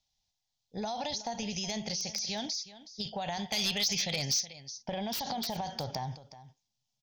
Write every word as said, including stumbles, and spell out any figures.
L'obra està dividida en tres seccions i quaranta llibres diferents, però no s'ha conservat tota.